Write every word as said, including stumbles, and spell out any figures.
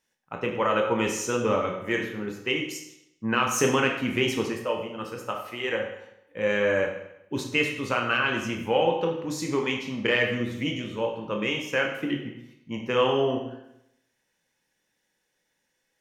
a temporada começando a ver os primeiros tapes. Na semana que vem, se você está ouvindo na sexta-feira, é, os textos análise voltam, possivelmente em breve os vídeos voltam também, certo, Felipe? Então,